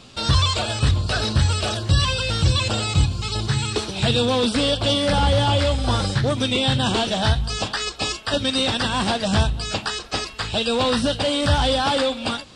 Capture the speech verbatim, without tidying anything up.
حلوة وزيقيرة يا يما ومني انا اهلها مني انا اهلها حلوة وزقيرة يا يما